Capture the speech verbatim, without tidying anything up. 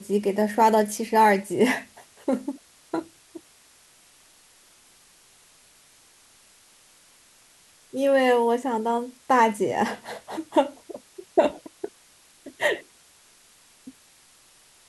级给他刷到七十二级。因为我想当大姐。